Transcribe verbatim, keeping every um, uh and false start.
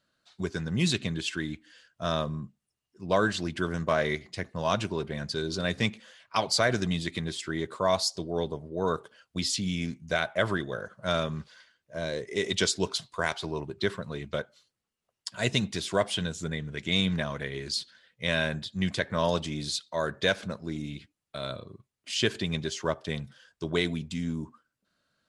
within the music industry, um, largely driven by technological advances. And I think outside of the music industry, across the world of work, we see that everywhere. Um, uh, it, it just looks perhaps a little bit differently, but I think disruption is the name of the game nowadays, and new technologies are definitely uh, shifting and disrupting the way we do